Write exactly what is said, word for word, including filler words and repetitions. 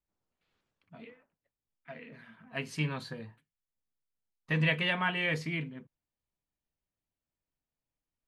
Ahí, ahí- ahí sí no sé. Tendría que llamarle y decirle.